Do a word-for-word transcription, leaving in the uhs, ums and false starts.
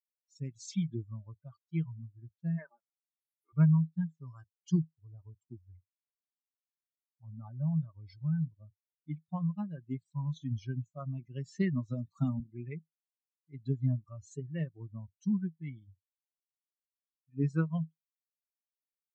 Celle-ci devant repartir en Angleterre, Valentin fera tout pour la retrouver. En allant la rejoindre, il prendra la défense d'une jeune femme agressée dans un train anglais et deviendra célèbre dans tout le pays. Les aventures